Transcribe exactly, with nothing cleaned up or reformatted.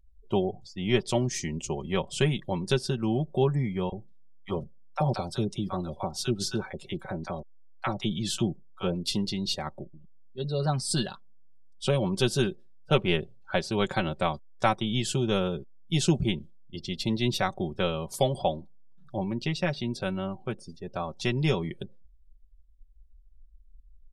多，十一月中旬左右。所以我们这次如果旅游有到达这个地方的话，是不是还可以看到大地艺术跟青金峡谷？原则上是啊。所以我们这次特别还是会看得到大地艺术的艺术品以及青金峡谷的枫红。我们接下来行程呢，会直接到兼六园。